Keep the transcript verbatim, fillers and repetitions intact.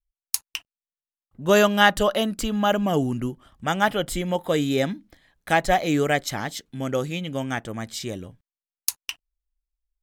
Goyo ng'ato en tim mar mahundu ma ng'ato timo koyiem kata e yor achach mondo ohinygo ng'at machielo.